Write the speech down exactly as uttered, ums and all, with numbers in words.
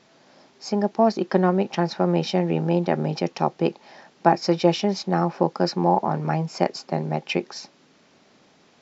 Singapore's economic transformation remained a major topic but suggestions now focus more on mindsets than metrics